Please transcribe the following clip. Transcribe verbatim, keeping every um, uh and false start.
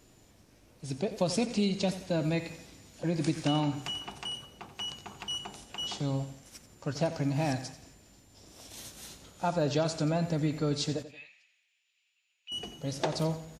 For safety, just uh, make a little bit down to protect print head. After adjustment, we go to the press auto.